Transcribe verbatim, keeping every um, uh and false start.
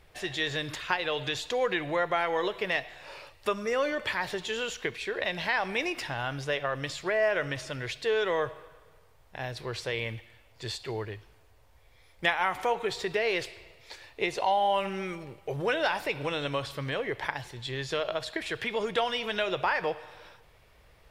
message is entitled Distorted, whereby we're looking at familiar passages of Scripture and how many times they are misread or misunderstood or, as we're saying, distorted. Now, our focus today is, is on, one of the, I think, one of the most familiar passages of, of Scripture. People who don't even know the Bible